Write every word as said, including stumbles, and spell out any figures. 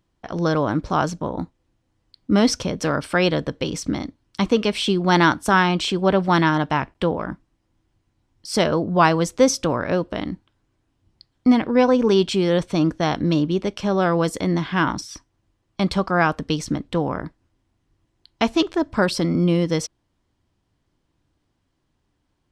a little implausible. Most kids are afraid of the basement. I think if she went outside, she would have went out a back door. So why was this door open? And then it really leads you to think that maybe the killer was in the house and took her out the basement door. I think the person knew this.